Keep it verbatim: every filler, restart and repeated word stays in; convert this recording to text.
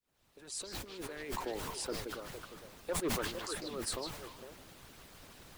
It is certainly very cold, said the guard. Everybody must feel it so.